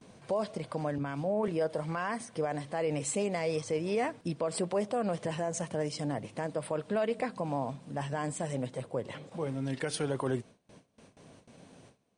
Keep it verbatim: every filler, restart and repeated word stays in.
postres como el mamul y otros más que van a estar en escena ahí ese día, y por supuesto nuestras danzas tradicionales, tanto folclóricas como las danzas de nuestra escuela. Bueno, en el caso de la colectiva